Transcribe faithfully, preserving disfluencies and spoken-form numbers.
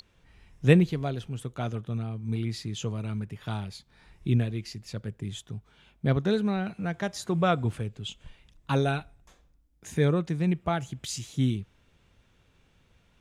Δεν είχε βάλει ας πούμε, στο κάδρο το να μιλήσει σοβαρά με τη Χάς ή να ρίξει τις απαιτήσεις του. Με αποτέλεσμα να, να κάτσει στον πάγκο φέτος. Αλλά θεωρώ ότι δεν υπάρχει ψυχή